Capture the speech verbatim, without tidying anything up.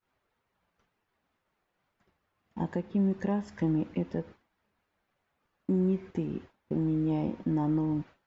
А какими красками, это не ты поменяй на новом